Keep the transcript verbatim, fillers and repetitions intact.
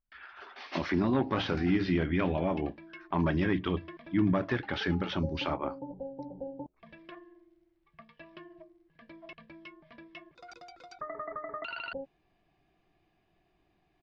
Al final del passadís hi havia el lavabo, amb banyera i tot, i un vàter que sempre s'embussava.